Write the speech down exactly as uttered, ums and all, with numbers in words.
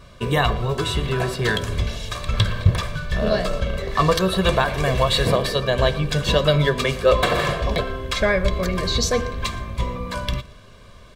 Yeah, what we should do is here. Uh, what? I'm gonna go to the bathroom and wash this off so then like you can show them your makeup. Like, try recording this, just like